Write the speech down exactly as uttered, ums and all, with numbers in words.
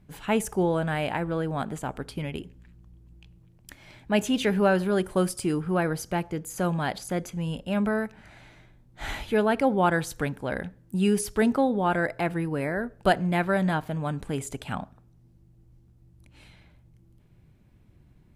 high school, and I, I really want this opportunity. My teacher, who I was really close to, who I respected so much, said to me, Amber, you're like a water sprinkler. You sprinkle water everywhere, but never enough in one place to count.